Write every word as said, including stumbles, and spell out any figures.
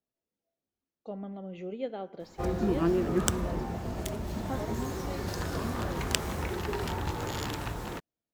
Com en la majoria d'altres ciències,